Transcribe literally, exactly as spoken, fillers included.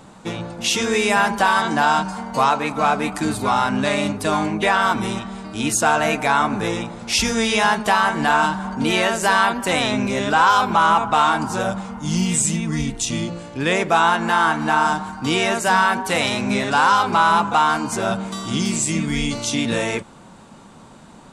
Shui antana, guabi guabi kuzwan lentong biami, isale gambe. Shui antana, niezanteng ilama banza, easy richi. Le banana, niezanteng ilama banza, easy richi le.